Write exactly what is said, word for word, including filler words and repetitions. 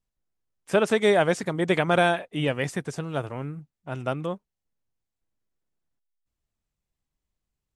Solo sé que a veces cambié de cámara y a veces te sale un ladrón andando.